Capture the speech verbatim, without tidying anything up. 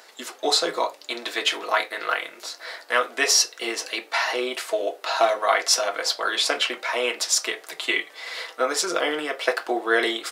You've also got individual lightning lanes. Now this is a paid for per ride service where you're essentially paying to skip the queue. Now this is only applicable really